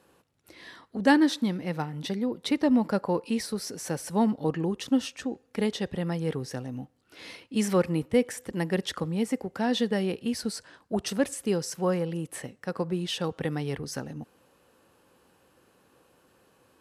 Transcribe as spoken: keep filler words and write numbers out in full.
U današnjem evanđelju čitamo kako Isus sa svom odlučnošću kreće prema Jeruzalemu. Izvorni tekst na grčkom jeziku kaže da je Isus učvrstio svoje lice kako bi išao prema Jeruzalemu.